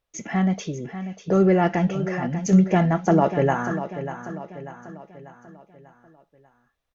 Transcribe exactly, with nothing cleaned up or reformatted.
สิบห้า นาที โดยเวลาการแข่งขันจะมีการนับตลอดเวลา